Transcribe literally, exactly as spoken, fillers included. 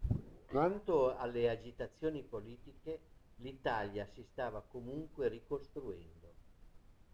Quanto alle agitazioni politiche, l'Italia si stava comunque ricostruendo.